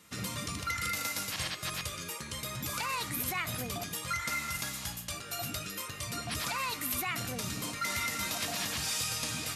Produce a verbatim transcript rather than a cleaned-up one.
Exactly. Exactly.